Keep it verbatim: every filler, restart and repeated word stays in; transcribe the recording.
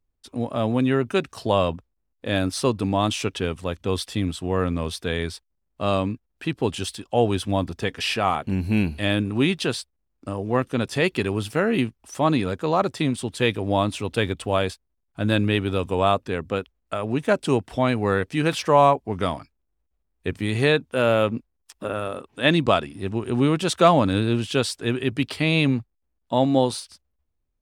uh, when you're a good club and so demonstrative like those teams were in those days, um, people just always wanted to take a shot. Mm-hmm. And we just uh, weren't going to take it. It was very funny. Like a lot of teams will take it once, or they'll take it twice, and then maybe they'll go out there. But uh, we got to a point where if you hit straw, we're going. If you hit uh, uh, anybody, if we were just going. It was just, it, it became almost